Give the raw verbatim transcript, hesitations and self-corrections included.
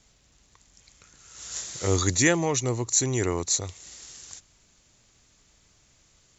где можно вакцинироваться